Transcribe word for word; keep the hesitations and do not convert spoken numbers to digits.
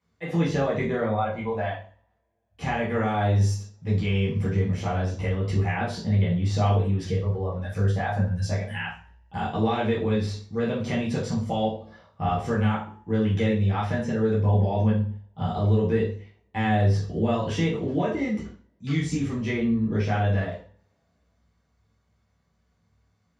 Rightfully so. I think there are a lot of people that categorized the game for Jay Rashad as a tale of two halves. And again, you saw what he was capable of in the first half and then the second half. Uh, a lot of it was rhythm. Kenny took some fault uh, for not really getting the offense in a rhythm. Beau Baldwin uh, a little bit as well. Shane, what did you see from Jaden Rashada that